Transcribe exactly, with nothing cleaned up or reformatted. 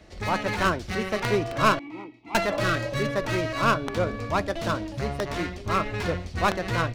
Watch your tongue, please retreat, huh? Watch your tongue, please retreat, huh? Good. Watch your tongue, please retreat, huh? Good. Watch your tongue.